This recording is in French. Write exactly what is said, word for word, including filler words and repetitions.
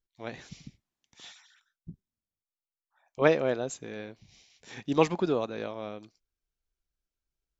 Ouais, ouais, ouais, là c'est. Il mange beaucoup dehors d'ailleurs. euh.